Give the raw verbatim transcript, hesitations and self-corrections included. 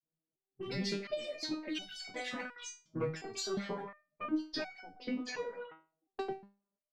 Music videos were produced for the tracks, Mixed and Soulful, and Death from King Terror.